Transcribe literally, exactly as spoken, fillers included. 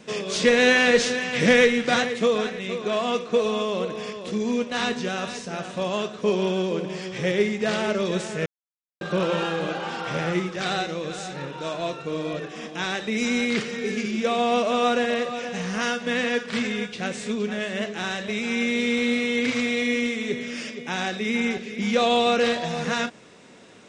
چشم هیبت تو نگاه کن، تو نجف صفا کن، حیدر و صدا کن، حیدر و صدا کن. علی یار همه بی کسونه، علی علی یار همه